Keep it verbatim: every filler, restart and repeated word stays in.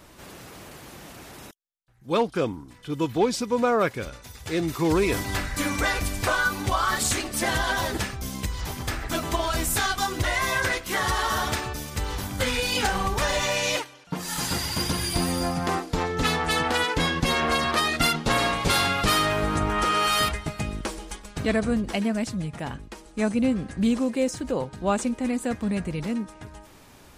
Welcome to the Voice of America in Korean. Direct from Washington, the Voice of America, V O A. 여러분 안녕하십니까? 여기는 미국의 수도 워싱턴에서 보내드리는